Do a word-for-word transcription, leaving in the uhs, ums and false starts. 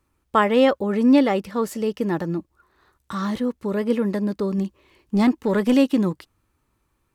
പഴയ ഒഴിഞ്ഞ ലൈറ്റ്ഹൗസിലേക്ക് നടന്നു. ആരോ പുറകിലുണ്ടെന്ന് തോന്നി ഞാൻ പുറകിലേക്ക് നോക്കി.